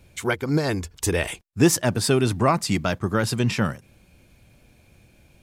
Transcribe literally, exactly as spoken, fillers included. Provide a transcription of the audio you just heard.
Recommend today. This episode is brought to you by Progressive Insurance.